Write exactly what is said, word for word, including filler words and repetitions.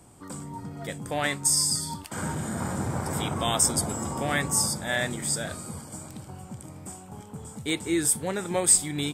get points, defeat bosses with the points, and you're set. It is one of the most unique